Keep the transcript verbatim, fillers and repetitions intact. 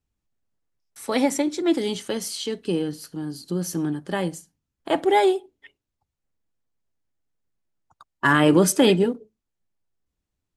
Foi recentemente, a gente foi assistir o quê? Acho que umas duas semanas atrás? É por aí. Ah, eu gostei, viu?